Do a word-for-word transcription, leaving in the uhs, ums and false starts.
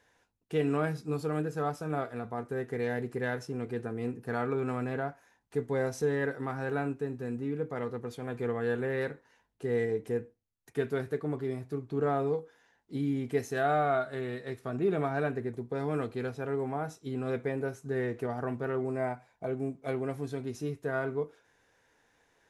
que no es, no solamente se basa en la, en la parte de crear y crear, sino que también crearlo de una manera que pueda ser más adelante entendible para otra persona que lo vaya a leer, que, que, que todo esté como que bien estructurado y que sea eh, expandible más adelante, que tú puedas, bueno, quiero hacer algo más y no dependas de que vas a romper alguna, algún, alguna función que hiciste, algo.